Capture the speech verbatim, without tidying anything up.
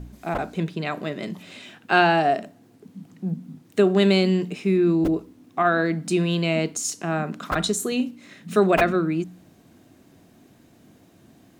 uh, pimping out women. Uh, the women who are doing it um, consciously for whatever reason